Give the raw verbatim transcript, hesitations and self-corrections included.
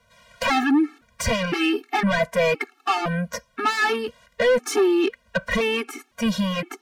Cefn teulu enwedig, ond mae y tŷ y pryd 'di hyd